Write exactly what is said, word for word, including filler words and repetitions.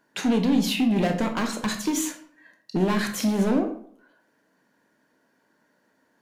tous les deux issus du latin ars artis, l'artisan